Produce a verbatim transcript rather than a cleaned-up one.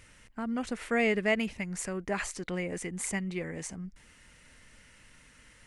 I'm not afraid of anything so dastardly as incendiarism.